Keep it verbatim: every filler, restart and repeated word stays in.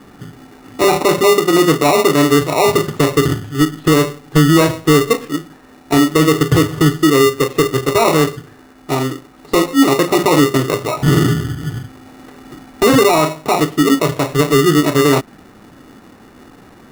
And of course, most of the major browser vendors are also successful to, to, to U S jurisdictions, and they get to pick who sues the shit with the browsers. Um, so, you know, they control these things as well. And this is our public key infrastructure that we're using every day.